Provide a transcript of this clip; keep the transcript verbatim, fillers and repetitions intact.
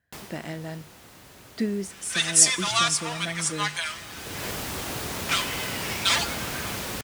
ellen. Tűz száll le Istentől a mennyből.